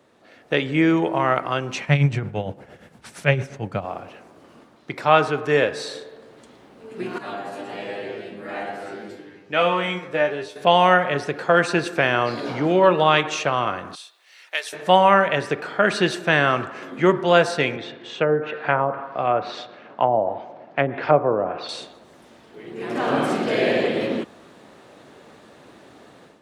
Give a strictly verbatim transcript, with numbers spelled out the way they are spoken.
that you are unchangeable, faithful God. Because of this, we come today in gratitude, knowing that as far as the curse is found, your light shines. As far as the curse is found, your blessings search out us all and cover us. We come today